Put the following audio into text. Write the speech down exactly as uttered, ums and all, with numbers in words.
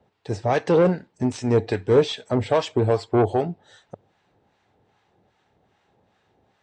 Des Weiteren inszenierte Bösch am Schauspielhaus Bochum